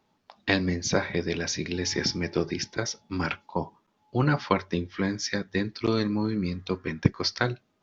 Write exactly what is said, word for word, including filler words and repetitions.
El mensaje de las Iglesias Metodistas marcó una fuerte influencia dentro del movimiento pentecostal.